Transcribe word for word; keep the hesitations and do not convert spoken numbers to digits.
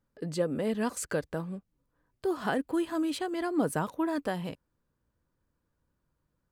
جب میں رقص کرتا ہوں تو ہر کوئی ہمیشہ میرا مذاق اڑاتا ہے۔